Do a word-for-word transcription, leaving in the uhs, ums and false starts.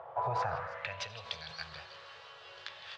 bosan dan jenuh dengan Anda.